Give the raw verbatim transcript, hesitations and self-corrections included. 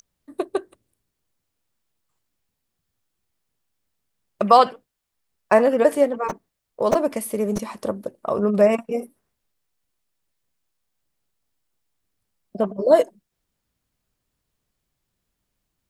بقعد انا دلوقتي انا بعمل، والله بكسل يا بنتي حتى ربنا اقول لهم بقى. طب والله